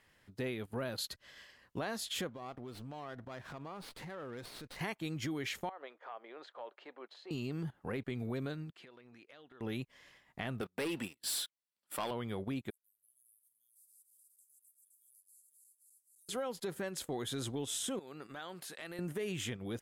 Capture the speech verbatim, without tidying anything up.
day of rest. Last Shabbat was marred by Hamas terrorists attacking Jewish farming communes called kibbutzim, raping women, killing the elderly and the babies. Following a week of Israel's defense forces will soon mount an invasion with